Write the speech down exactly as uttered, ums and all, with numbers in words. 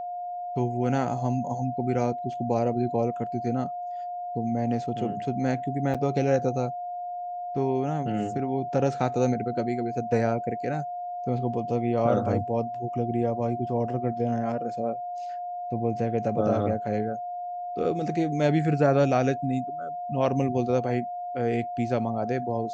तो वो ना हम हमको भी रात को उसको बारह बजे कॉल करते थे ना। तो मैंने सोचो हम्म। सो, मैं क्योंकि मैं तो अकेला रहता था। तो ना हम्म। फिर वो तरस खाता था मेरे पे कभी कभी ऐसा दया करके ना। तो मैं उसको बोलता कि यार हाँ भाई हाँ बहुत भूख लग रही है भाई, कुछ ऑर्डर कर देना यार ऐसा। तो बोलता है कहता हाँ बता क्या हाँ। खाएगा। तो मतलब कि मैं भी फिर ज्यादा लालच नहीं, तो मैं नॉर्मल बोलता था भाई एक पिज्जा मंगा दे बहुत